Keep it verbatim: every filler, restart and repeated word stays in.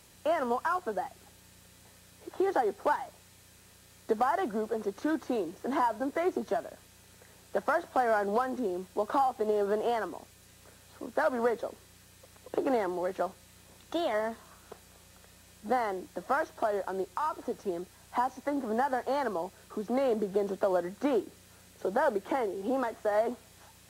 Animal alphabet. Here's how you play. Divide a group into two teams and have them face each other. The first player on one team will call out the name of an animal. So that'll be Rachel. Pick an animal, Rachel. Deer. Then, the first player on the opposite team has to think of another animal whose name begins with the letter D. So that'll be Kenny. He might say...